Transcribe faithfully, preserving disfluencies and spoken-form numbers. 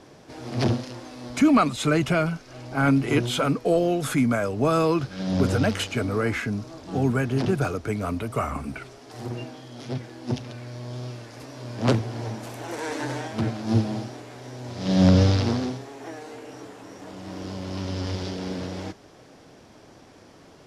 Two months later, and it's an all-female world with the next generation already developing underground.